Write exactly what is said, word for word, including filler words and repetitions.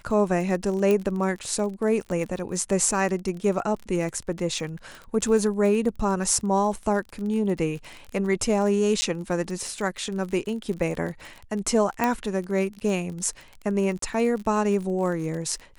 Kove had delayed the march so greatly that it was decided to give up the expedition, which was a raid upon a small Thark community in retaliation for the destruction of the incubator, until after the Great Games, and the entire body of warriors,